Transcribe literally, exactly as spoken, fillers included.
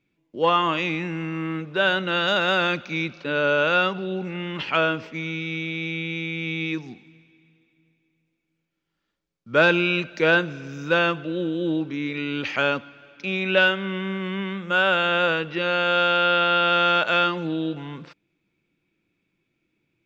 وعندنا كتاب حفيظ بل كذبوا بالحق لما جاءهم